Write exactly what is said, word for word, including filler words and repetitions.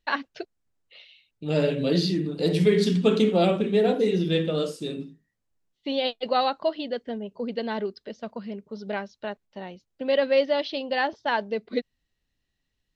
Chato. É, imagino. É divertido pra quem vai a primeira vez ver aquela cena. Sim, é igual a corrida também. Corrida Naruto, o pessoal correndo com os braços pra trás. Primeira vez eu achei engraçado, depois.